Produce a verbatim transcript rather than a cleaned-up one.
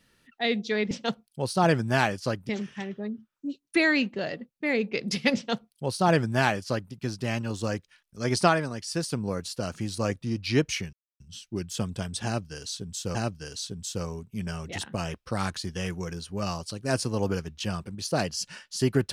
I enjoyed him. Well, it's not even that. It's like him kind of going, very good, very good, Daniel. Well, it's not even that. It's like, because Daniel's like, like, it's not even like System Lord stuff. He's like, the Egyptians would sometimes have this. And so have this. And so, you know, yeah. just by proxy, they would as well. It's like, that's a little bit of a jump. And besides, secret